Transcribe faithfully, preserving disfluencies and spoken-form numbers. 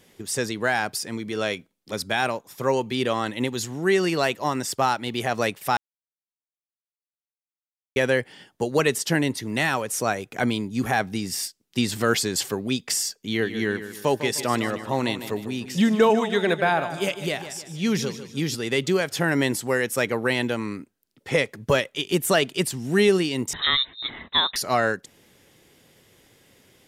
He says he raps, and we'd be like, let's battle, throw a beat on. And it was really like on the spot, maybe have like five together. But what it's turned into now, it's like, I mean, you have these these verses for weeks. You're you're, you're, you're focused, focused on your, on your opponent, opponent for weeks. You know who you're going to battle. Yeah, yes. Usually, usually. They do have tournaments where it's like a random pick, but it's like, it's really intense. Are